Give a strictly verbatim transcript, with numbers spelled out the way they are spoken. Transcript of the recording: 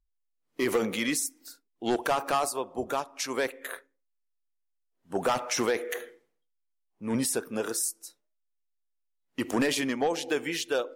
евангелист Лука казва богат човек. Богат човек, но нисък на ръст. И понеже не може да вижда